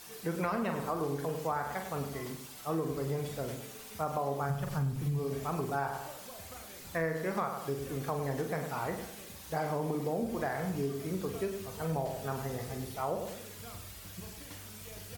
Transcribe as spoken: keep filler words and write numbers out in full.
được nói nhằm thảo luận thông qua các văn kiện thảo luận về nhân sự và bầu Ban chấp hành Trung ương khóa mười ba. Theo kế hoạch được truyền thông nhà nước đăng tải, Đại hội mười bốn của Đảng dự kiến tổ chức vào tháng một năm hai nghìn không trăm hai mươi sáu.